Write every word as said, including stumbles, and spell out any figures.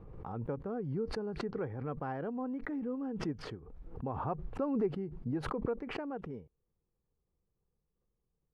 अन्ततः यो चलचित्र हेर्न पाएर म निकै रोमाञ्चित छु। म हप्तौंदेखि यसको प्रतीक्षामा थिएँ।